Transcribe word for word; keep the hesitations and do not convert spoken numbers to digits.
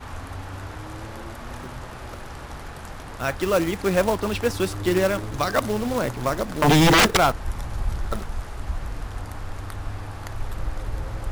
Aquilo ali foi revoltando as pessoas, porque ele era vagabundo, moleque, vagabundo.